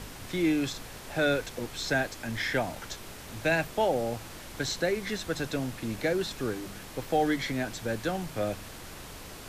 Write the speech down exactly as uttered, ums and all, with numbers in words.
confused, hurt, upset and shocked. Therefore, the stages that a dumpy goes through before reaching out to their dumper